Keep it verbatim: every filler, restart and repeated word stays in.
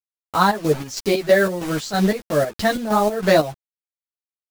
I wouldn't stay there over Sunday for a ten dollar bill.